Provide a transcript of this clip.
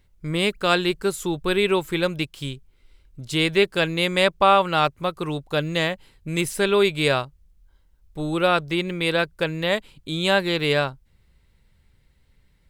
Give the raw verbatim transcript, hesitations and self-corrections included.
में कल्ल इक सुपरहीरो फिल्म दिक्खी जेह्दे कन्नै में भावनात्मक रूप कन्नै निस्सल होई गेआ। पूरा दिन मेरा कन्नै इ'यां गै रेहा।